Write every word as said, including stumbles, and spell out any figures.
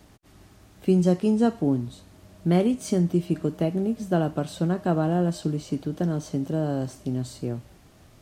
Fins a quinze punts: mèrits cientificotècnics de la persona que avala la sol·licitud en el centre de destinació.